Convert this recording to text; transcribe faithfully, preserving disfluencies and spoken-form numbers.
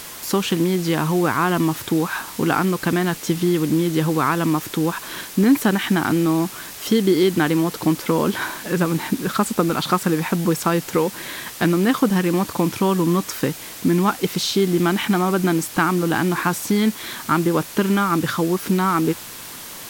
السوشيال ميديا هو عالم مفتوح، ولأنه كمان التي في والميديا هو عالم مفتوح، ننسى نحن أنه في بإيدنا ريموت كنترول، إذا من خاصة الأشخاص اللي بيحبوا يسيطروا، أنه بناخد هالريموت كنترول ونطفي، منوقف الشيء اللي ما نحن ما بدنا نستعمله لأنه حاسين عم بيوترنا، عم بيخوفنا، عم